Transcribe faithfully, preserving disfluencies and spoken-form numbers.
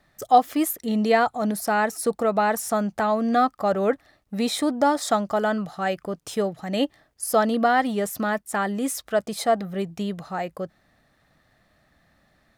box office इन्डियाअनुसार शुक्रबार सन्ताउन्न करोड विशुद्ध सङ्कलन भएको थियो भने शनिबार यसमा चालिस प्रतिशत वृद्धि भएको